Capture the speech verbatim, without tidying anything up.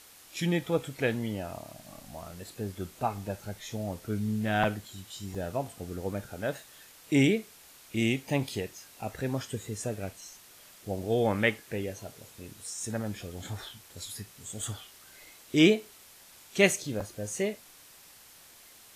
Tu nettoies toute la nuit un, un espèce de parc d'attractions un peu minable qu'ils utilisaient avant, parce qu'on veut le remettre à neuf, et, et t'inquiète, après moi je te fais ça gratis. Ou en gros, un mec paye à sa place, mais c'est la même chose, on s'en fout, de toute façon, c'est, on s'en fout. Et, qu'est-ce qui va se passer?